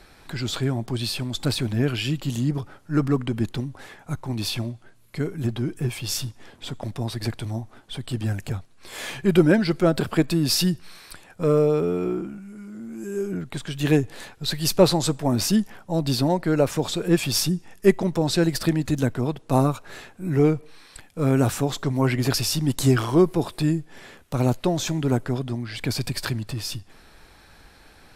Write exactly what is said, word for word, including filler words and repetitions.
que je serai en position stationnaire, j'équilibre le bloc de béton à condition que les deux F ici se compensent exactement, ce qui est bien le cas. Et de même, je peux interpréter ici, euh, qu'est-ce que je dirais, ce qui se passe en ce point-ci, en disant que la force F ici est compensée à l'extrémité de la corde par le, euh, la force que moi j'exerce ici, mais qui est reportée par la tension de la corde, donc jusqu'à cette extrémité-ci.